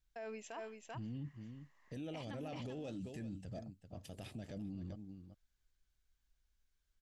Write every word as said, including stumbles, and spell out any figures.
قوي صح. قوي صح. مم. الا لو احنا هنلعب احنا جوه ممكن. التنت بقى، فتحنا كام